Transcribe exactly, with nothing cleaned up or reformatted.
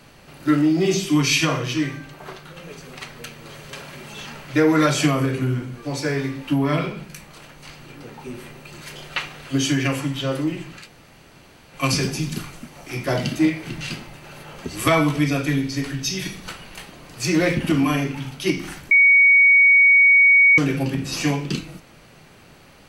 le ministre chargé des relations avec le conseil électoral, M. Jean-Philippe Jean-Louis, en ses titres et qualités, va représenter l'exécutif directement impliqué dans les compétitions